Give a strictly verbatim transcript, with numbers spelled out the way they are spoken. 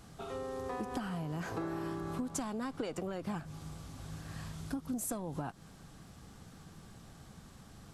ตายแล้วพูดจาน่าเกลียดจังเลยค่ะก็คุณโศกอะ